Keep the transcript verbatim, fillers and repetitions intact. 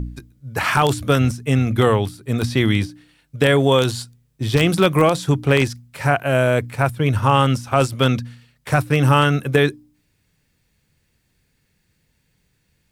the husbands in Girls in the series. There was James LaGrosse, who plays Ka- uh, Catherine Hahn's husband. Catherine Hahn, there.